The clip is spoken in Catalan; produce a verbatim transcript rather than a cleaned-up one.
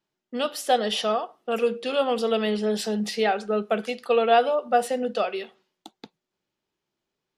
No obstant això, la ruptura amb els elements essencials del Partit Colorado va ser notòria.